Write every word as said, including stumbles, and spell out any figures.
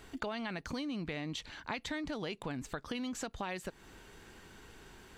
Going on a cleaning binge, I turned to Lakewinds for cleaning supplies that